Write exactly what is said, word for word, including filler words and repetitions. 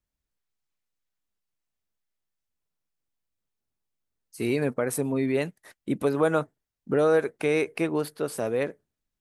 Sí, me parece muy bien. Y pues bueno, brother, qué, qué gusto saber